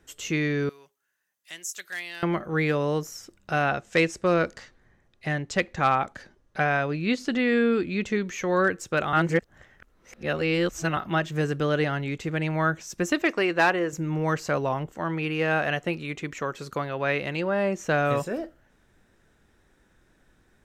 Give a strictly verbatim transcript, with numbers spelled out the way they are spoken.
to Instagram Reels, uh, Facebook, and TikTok. Uh, we used to do YouTube Shorts, but Andre, it's not much visibility on YouTube anymore. Specifically, that is more so long form media, and I think YouTube Shorts is going away anyway. So is it?